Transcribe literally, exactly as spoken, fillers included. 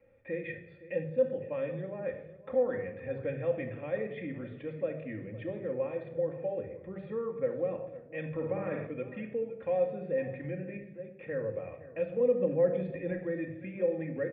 patience, and simplifying your life. Corient has been helping high achievers just like you enjoy their lives more fully, preserve their wealth, and provide for the people, causes, and communities they care about. As one of the largest integrated fee-only